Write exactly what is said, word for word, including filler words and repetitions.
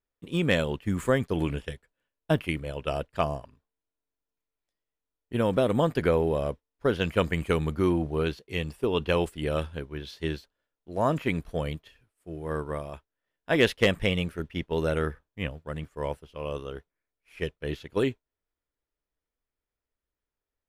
an email to frank the lunatic at gmail dot com. You know, about a month ago, uh, President Jumping Joe Magoo was in Philadelphia. It was his launching point for, uh, I guess, campaigning for people that are, you know, running for office, all other shit, basically.